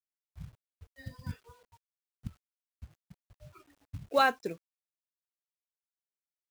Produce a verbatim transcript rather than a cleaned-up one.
cuatro.